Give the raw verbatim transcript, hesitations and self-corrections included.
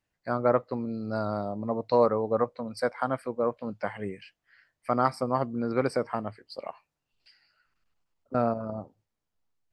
يعني جربته من آه، من ابو طارق، وجربته من سيد حنفي، وجربته من التحرير. فانا احسن واحد بالنسبه لي سيد حنفي بصراحه. آه